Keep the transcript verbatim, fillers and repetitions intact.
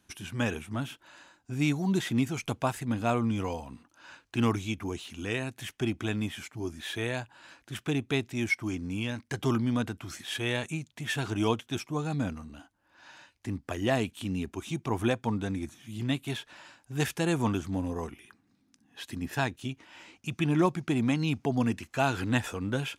Στις μέρες μας διηγούνται συνήθως τα πάθη μεγάλων ηρώων, την οργή του Αχιλλέα, τις περιπλανήσεις του Οδυσσέα, τις περιπέτειες του Ενία, τα τολμήματα του Θησέα ή τις αγριότητες του Αγαμέμνονα. Την παλιά εκείνη εποχή προβλέπονταν για τις γυναίκες δευτερεύοντες μόνο ρόλοι. Στην Ιθάκη η Πηνελόπη περιμένει υπομονετικά γνέθοντας